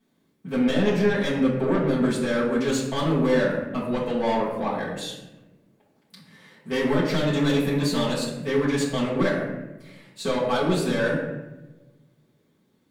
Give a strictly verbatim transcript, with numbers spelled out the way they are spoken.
The manager and the board members there were just unaware of what the law requires. They weren't trying to do anything dishonest, they were just unaware. So I was there